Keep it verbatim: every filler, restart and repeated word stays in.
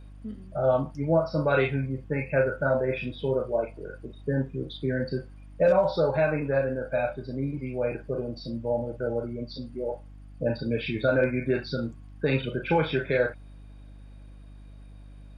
Mm-hmm. Um, you want somebody who you think has a foundation sort of like this, that's been through experiences, and also having that in their past is an easy way to put in some vulnerability and some guilt and some issues. I know you did some things with the choice of your character